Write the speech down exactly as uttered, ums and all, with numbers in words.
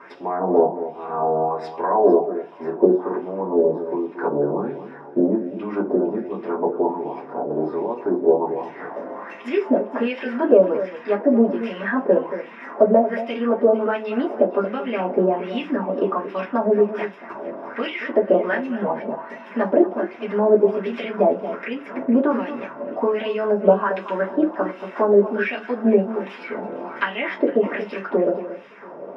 мало а, справу з якоюсь сформованою міською тканиною. Її дуже тендітно треба планувати, аналізувати і планувати. Звісно, Київ розбудовують, як і будь-який мегаполіс. Однак застаріле планування міста позбавляє киян гідного і комфортного життя. Вирішити проблему можна. Наприклад, відмовитися від радянських принципів будування, коли райони з багатоповерхівками виконують лише одну функцію, а решту інфраструктури